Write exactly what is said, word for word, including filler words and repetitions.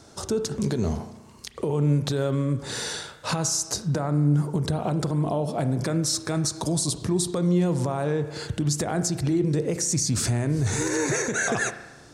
Genau. Und ähm, hast dann unter anderem auch ein ganz, ganz großes Plus bei mir, weil du bist der einzig lebende Ecstasy-Fan.